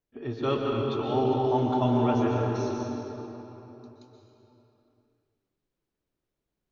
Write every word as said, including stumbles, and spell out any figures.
It is open to all Hong Kong residents.